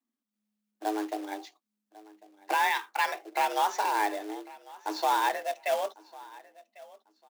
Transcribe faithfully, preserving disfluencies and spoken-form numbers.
Para matemática. Para para nossa área, né? A sua área deve ter outra. A sua área deve ter outra.